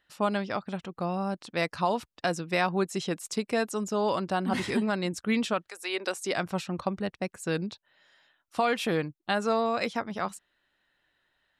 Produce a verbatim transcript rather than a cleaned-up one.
Vorhin habe ich auch gedacht, oh Gott, wer kauft, also wer holt sich jetzt Tickets und so. Und dann habe ich irgendwann den Screenshot gesehen, dass die einfach schon komplett weg sind. Voll schön. Also ich habe mich auch